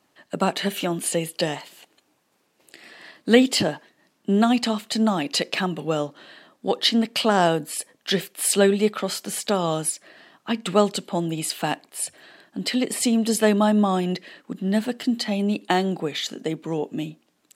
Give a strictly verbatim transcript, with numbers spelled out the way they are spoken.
about her fiancé's death. Later, night after night at Camberwell, watching the clouds drift slowly across the stars, I dwelt upon these facts until it seemed as though my mind would never contain the anguish that they brought me.